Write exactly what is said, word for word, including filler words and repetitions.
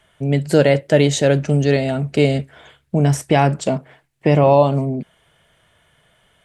in mezz'oretta riesci a raggiungere anche una spiaggia, però non